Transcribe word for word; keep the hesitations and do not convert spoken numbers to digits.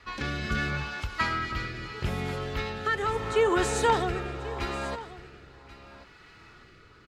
I hoped you were sorry.